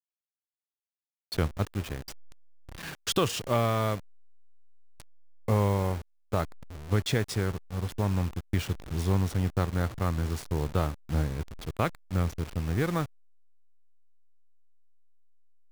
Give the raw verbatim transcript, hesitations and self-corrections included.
Все, отключается. Что ж, а, а, так, в чате Руслан нам тут пишет: зона санитарной охраны ЗСО. Да, это все так, да, совершенно верно.